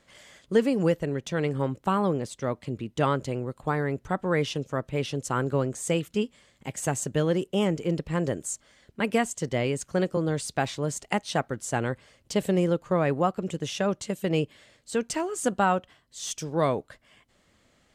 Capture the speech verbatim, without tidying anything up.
Living with and returning home following a stroke can be daunting, requiring preparation for a patient's ongoing safety, accessibility, and independence. My guest today is clinical nurse specialist at Shepherd Center, Tiffany LaCroix. Welcome to the show, Tiffany. So tell us about stroke.